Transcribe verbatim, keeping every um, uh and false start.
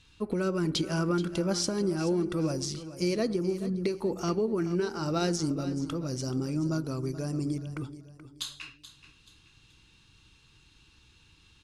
okulaba nti abantu tebasaanyaawo ntobazi era gye buvuddeko abo bonna abaazimba mu ntobazi amayumba gaabwe gaamenyeddwa.